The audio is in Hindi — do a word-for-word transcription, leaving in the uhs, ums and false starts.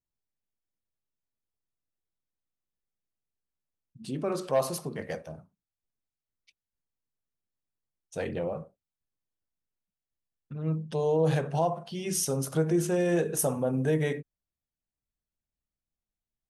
जी, पर उस प्रोसेस को क्या कहता है? सही जवाब। हम्म, तो हिप हॉप की संस्कृति से संबंधित एक